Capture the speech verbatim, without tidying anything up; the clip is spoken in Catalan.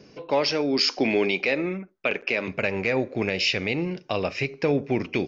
Tal cosa us comuniquem perquè en prengueu coneixement a l'efecte oportú.